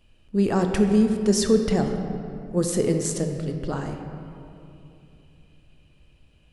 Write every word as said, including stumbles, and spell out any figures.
"We are to leave this hotel," was the instant reply.